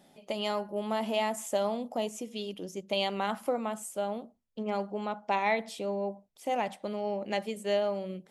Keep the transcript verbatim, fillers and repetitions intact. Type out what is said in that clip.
tem alguma reação com esse vírus e tem a má formação em alguma parte, ou sei lá, tipo no, na visão,